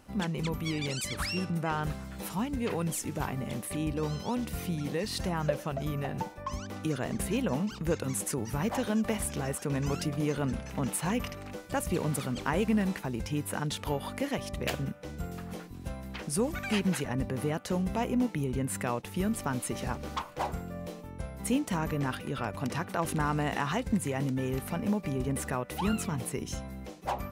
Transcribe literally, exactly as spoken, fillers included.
Immobilien zufrieden waren, freuen wir uns über eine Empfehlung und viele Sterne von Ihnen. Ihre Empfehlung wird uns zu weiteren Bestleistungen motivieren und zeigt, dass wir unserem eigenen Qualitätsanspruch gerecht werden. So geben Sie eine Bewertung bei Immobilien Scout vierundzwanzig ab. Zehn Tage nach Ihrer Kontaktaufnahme erhalten Sie eine Mail von Immobilien Scout vierundzwanzig.